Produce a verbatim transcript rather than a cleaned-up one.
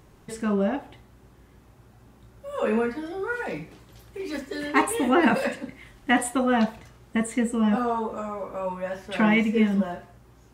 Just go left? Oh, he went to the right. He just did it That's again. the left. That's the left. That's his left. Oh, oh, oh, that's right. Try it again.